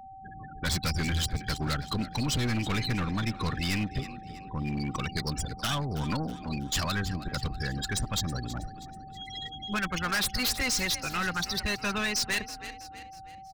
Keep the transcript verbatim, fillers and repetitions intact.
La situación es espectacular. ¿Cómo, cómo se vive en un colegio normal y corriente, con un colegio concertado o no, con chavales de entre catorce años? ¿Qué está pasando allí, Marta? Bueno, pues lo más triste es esto, ¿no? Lo más triste de todo es ver